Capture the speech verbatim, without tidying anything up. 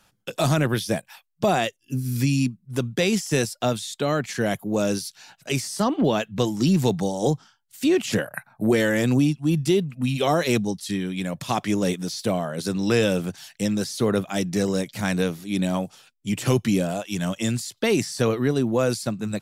A hundred percent. But the the basis of Star Trek was a somewhat believable future wherein we we did we are able to, you know, populate the stars and live in this sort of idyllic kind of, you know, utopia, you know, in space. So it really was something that